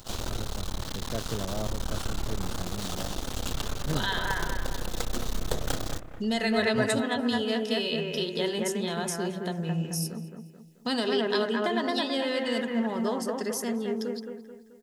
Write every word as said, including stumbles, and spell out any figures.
Casi la barra, casi me recuerda mucho a una amiga que, que ella le enseñaba a su hija también eso. Bueno, ahorita la niña ya debe tener como doce, trece añitos.